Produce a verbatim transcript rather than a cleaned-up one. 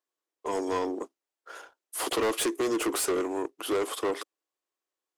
Allah Allah. Fotoğraf çekmeyi de çok severim. O güzel fotoğraf.